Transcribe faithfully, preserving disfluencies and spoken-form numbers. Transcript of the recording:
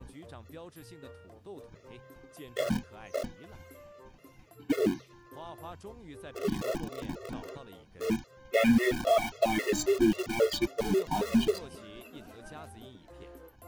局长标志性的土豆腿，简直可爱极了。花花终于在屁股后面找到了一根。这个欢天做起，引得夹子音一片。